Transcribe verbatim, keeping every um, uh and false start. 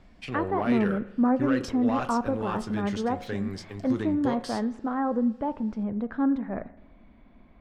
At that writer. moment, Marguerite turned her opera glass in our direction, and soon my friend smiled and beckoned to him to come to her.